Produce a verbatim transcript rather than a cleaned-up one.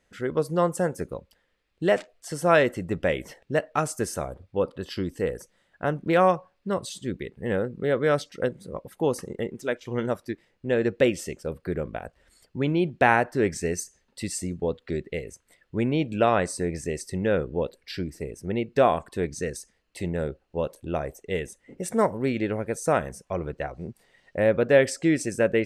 It was nonsensical. Let society debate. Let us decide what the truth is. And we are not stupid. You know, we are, we are of course, intellectual enough to know the basics of good and bad. We need bad to exist to see what good is. We need lies to exist to know what truth is. We need dark to exist to know what light is. It's not really rocket science, Oliver Dowden. Uh, but their excuse is that they